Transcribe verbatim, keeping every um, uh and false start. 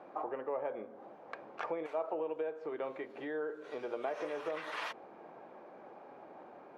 We're going to go ahead and clean it up a little bit so we don't get gear into the mechanism.